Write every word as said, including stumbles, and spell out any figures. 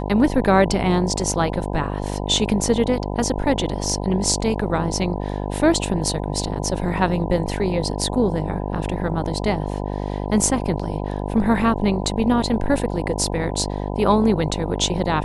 And with regard to Anne's dislike of Bath, she considered it as a prejudice and a mistake arising first from the circumstance of her having been three years at school there after her mother's death, and secondly, from her happening to be not in perfectly good spirits the only winter which she had afterwards